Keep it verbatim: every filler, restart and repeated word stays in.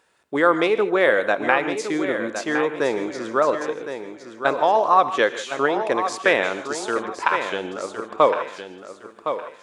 We are made aware that magnitude of material things is relative, and all objects shrink and expand to serve the passion of the poet.